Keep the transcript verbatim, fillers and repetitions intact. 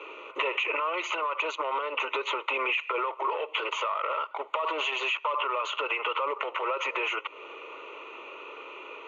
Deci, noi suntem în acest moment județul Timiș pe locul opt în țară, cu patruzeci și patru la sută din totalul populației de județ.